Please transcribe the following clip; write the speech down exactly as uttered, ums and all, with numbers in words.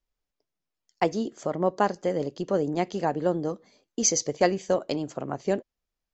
Allí formó parte del equipo de Iñaki Gabilondo y se especializó en información